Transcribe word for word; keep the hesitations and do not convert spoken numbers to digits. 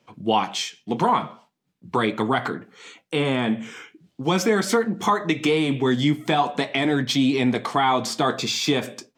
watch LeBron break a record. And was there a certain part in the game where you felt the energy in the crowd start to shift